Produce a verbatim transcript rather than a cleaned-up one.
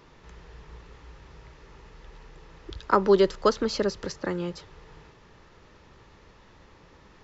а будет в космосе распространять